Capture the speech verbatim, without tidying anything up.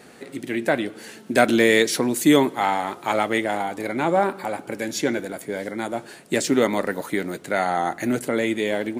y prioritario darle solución a, a la Vega de Granada, a las pretensiones de la ciudad de Granada, y así lo hemos recogido en nuestra, en nuestra ley de agricultura.